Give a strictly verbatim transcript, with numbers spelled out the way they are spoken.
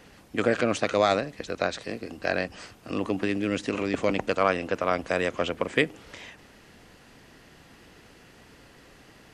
Jo crec que no està acabada, aquesta tasca, que encara en el que en podem dir un estil radiofònic català i en català encara hi ha cosa per fer,